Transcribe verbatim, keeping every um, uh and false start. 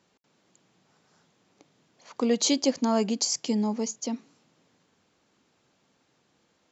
включи технологические новости